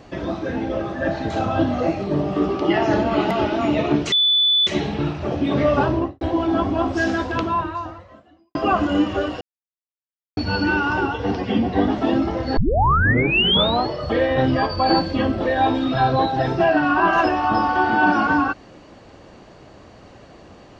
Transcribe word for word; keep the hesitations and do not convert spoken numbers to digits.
Ella para siempre a mi lado se quedará.